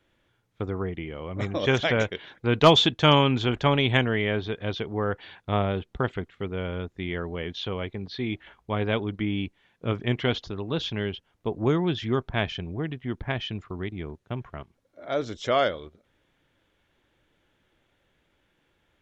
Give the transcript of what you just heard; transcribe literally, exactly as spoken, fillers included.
for the radio. I mean, oh, just uh, the dulcet tones of Tony Henry, as as it were, uh, is perfect for the, the airwaves. So I can see why that would be of interest to the listeners. But where was your passion? Where did your passion for radio come from? As a child,